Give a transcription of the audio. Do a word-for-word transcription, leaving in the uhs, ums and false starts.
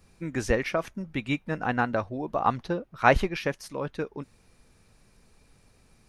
In Gesellschaften begegnen einander hohe Beamte, reiche Geschäftsleute und